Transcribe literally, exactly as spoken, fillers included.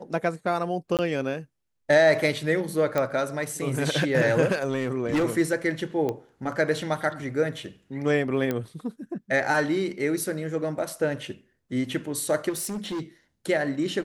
na casa que ficava na montanha, né? É, que a gente nem usou aquela casa, mas sim, existia ela. Lembro, E eu lembro. fiz aquele, tipo, uma cabeça de macaco gigante. Lembro, lembro. É, ali, eu e Soninho jogamos bastante. E, tipo, só que eu senti que ali chegou